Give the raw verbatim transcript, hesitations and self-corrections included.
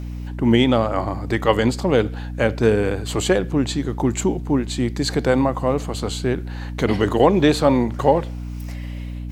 Du mener, og det gør Venstre vel, at øh, socialpolitik og kulturpolitik, det skal Danmark holde for sig selv. Kan du begrunde det sådan kort?